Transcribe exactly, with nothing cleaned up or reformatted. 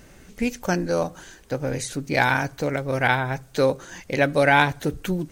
Pete, quando dopo aver studiato, lavorato, elaborato tutto